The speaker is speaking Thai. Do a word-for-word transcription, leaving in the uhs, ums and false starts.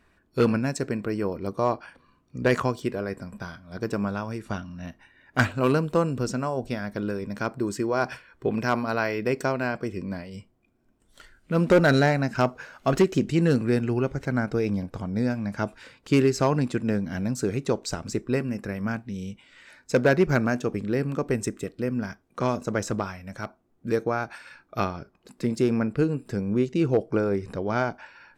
เออมันน่าจะเป็นประโยชน์แล้วก็ได้ข้อคิดอะไรต่างๆแล้วก็จะมาเล่าให้ฟังนะอ่ะเราเริ่มต้น Personal โอ เค อาร์ กันเลยนะครับดูซิว่าผมทำอะไรได้ก้าวหน้าไปถึงไหนเริ่มต้นอันแรกนะครับ Objective ที่หนึ่งเรียนรู้และพัฒนาตัวเองอย่างต่อเนื่องนะครับ Key Result หนึ่งจุดหนึ่ง อ่านหนังสือให้จบสามสิบเล่มในไตรมาสนี้สัปดาห์ที่ผ่านมาจบอีกเล่มก็เป็นสิบเจ็ดเล่มละก็สบายๆนะครับเรียกว่าเอ่อจริงๆมันเพิ่งถึงวีคที่หกเลยแต่ว่า